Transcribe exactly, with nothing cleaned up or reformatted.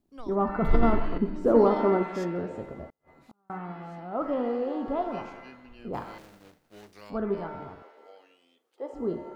No. You're welcome. You're so welcome. I'm sure you're sick of it. Uh, okay, Taylor. Yeah. What are we talking about? This week,